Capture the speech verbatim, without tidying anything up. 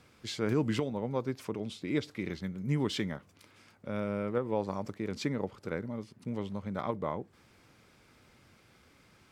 Het is uh, heel bijzonder, omdat dit voor ons de eerste keer is in het nieuwe Singer. Uh, we hebben wel eens een aantal keer in het Singer opgetreden, maar dat, toen was het nog in de oudbouw.